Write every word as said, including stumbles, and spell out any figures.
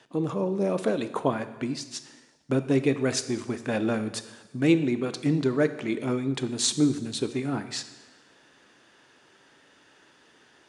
On the whole, they are fairly quiet beasts, but they get restive with their loads, mainly but indirectly owing to the smoothness of the ice.